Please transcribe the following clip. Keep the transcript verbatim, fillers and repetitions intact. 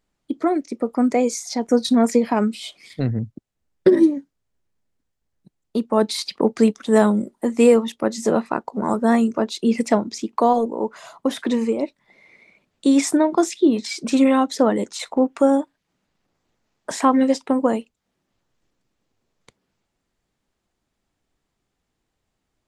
E pronto, tipo, acontece, já todos nós erramos. Uhum. E podes, tipo, pedir perdão a Deus, podes desabafar com alguém, podes ir até um psicólogo ou, ou escrever. E se não conseguires, diz-me a pessoa, olha, desculpa se alguma vez te panguei.